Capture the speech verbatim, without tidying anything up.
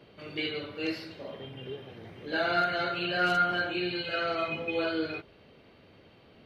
بالقسط لا إله إلا هو